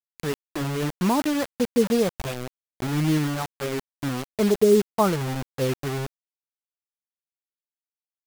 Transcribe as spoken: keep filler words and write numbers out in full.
moderate to severe pain and renewing operation in the days following surgery.